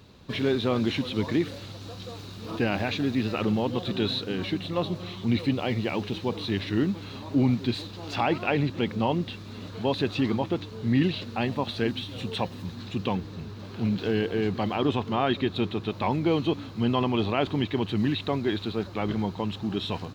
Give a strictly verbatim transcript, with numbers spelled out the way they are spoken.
Hersteller ist ja ein geschützter Begriff. Der Hersteller dieses Automaten hat sich das äh, schützen lassen und ich finde eigentlich auch das Wort sehr schön und das zeigt eigentlich prägnant, was jetzt hier gemacht wird, Milch einfach selbst zu zapfen, zu danken. Und äh, äh, beim Auto sagt man, ah, ich gehe zur, zur, zur Danke und so. Und wenn dann einmal das rauskommt, ich gehe mal zur Milchdanke, ist das, glaube ich, immer eine ganz gute Sache.